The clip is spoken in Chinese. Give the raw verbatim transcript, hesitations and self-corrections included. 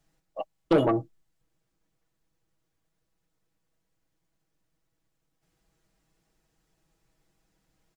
动吗？